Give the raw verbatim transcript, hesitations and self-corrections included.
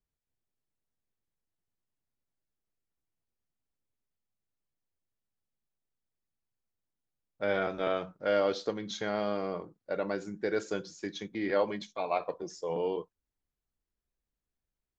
É, né? É, eu acho que também tinha. Era mais interessante, você tinha que realmente falar com a pessoa.